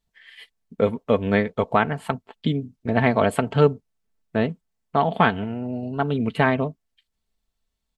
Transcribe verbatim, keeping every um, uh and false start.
ở ở người ở quán là xăng kim, người ta hay gọi là xăng thơm đấy, nó cũng khoảng năm nghìn một chai thôi.